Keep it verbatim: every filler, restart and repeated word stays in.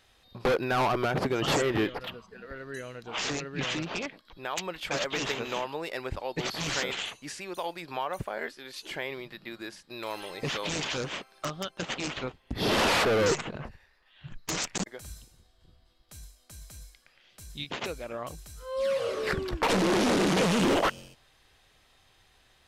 But now I'm actually gonna change it. You see here? Now I'm gonna try everything normally, and with all those train. You see, with all these modifiers, it just trained me to do this normally. So. Uh huh. Shut up. You still got it wrong.